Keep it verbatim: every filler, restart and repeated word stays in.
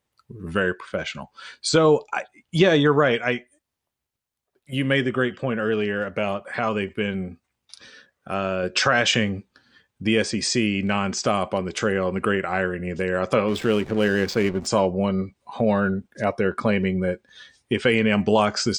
Very professional. So, I, yeah, you're right. I you made the great point earlier about how they've been uh, trashing the S E C nonstop on the trail, and the great irony there. I thought it was really hilarious. I even saw one horn out there claiming that if A and M blocks this